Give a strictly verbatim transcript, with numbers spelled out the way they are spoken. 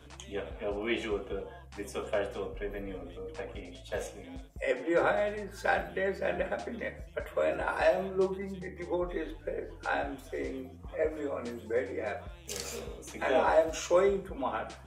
Я, я увижу это лицо каждого преданного, такие счастливые. Everywhere is sadness and happiness. But when I am looking the devotee's face, I am saying everyone is very happy. And I am showing to my